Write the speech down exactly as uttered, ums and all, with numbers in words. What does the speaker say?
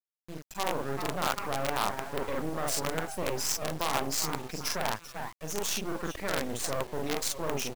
However, did not cry out, but every muscle in her face and body seemed to contract, as if she were preparing herself for the explosion.